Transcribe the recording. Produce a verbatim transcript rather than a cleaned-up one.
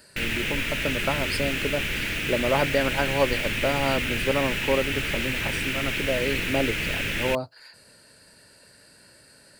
بيكون حتى مرتاح نفسيًا كده لمّا الواحد بيعمل حاجة هو بيحبها، بالنسبة لي أنا الكورة دي بتخلّيني حاسس إن أنا كده إيه، مَلِك يعني اللي هو